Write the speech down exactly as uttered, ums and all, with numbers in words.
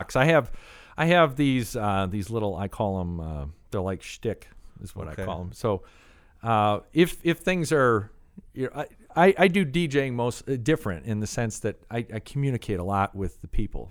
I have, I have these uh, these little. I call them. Uh, they're like shtick, is what okay. I call them. So, uh, if if things are, you know, I, I I do DJing most uh, different in the sense that I, I communicate a lot with the people.